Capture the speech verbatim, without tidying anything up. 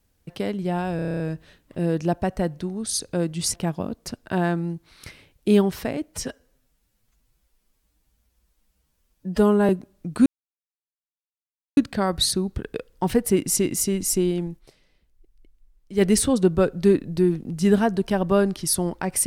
laquelle il y a euh, euh, de la patate douce, euh, du carotte. Euh, et en fait, dans la good, good carb soup, en fait, c'est, c'est, c'est, c'est... il y a des sources de, de, de, d'hydrates de carbone qui sont accessibles